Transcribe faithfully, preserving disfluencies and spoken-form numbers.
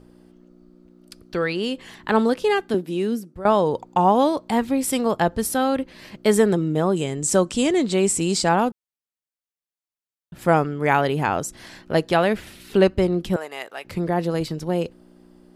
three, and I'm looking at the views, bro. All every single episode is in the millions. So Kian and J C, shout out from Reality House. Like, y'all are flipping killing it. Like, congratulations. Wait,